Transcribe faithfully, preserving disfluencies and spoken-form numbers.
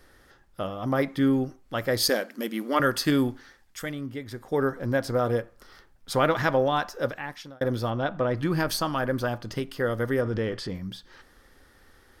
Uh, I might do, like I said, maybe one or two training gigs a quarter, and that's about it. So I don't have a lot of action items on that, but I do have some items I have to take care of every other day, it seems.